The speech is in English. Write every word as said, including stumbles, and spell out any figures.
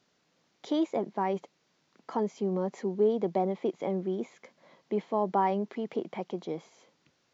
case advised consumers to weigh the benefits and risks before buying prepaid packages